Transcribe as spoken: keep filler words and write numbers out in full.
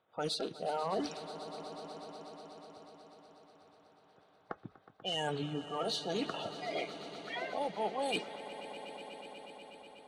Place it down. And you go to sleep. Oh, but wait.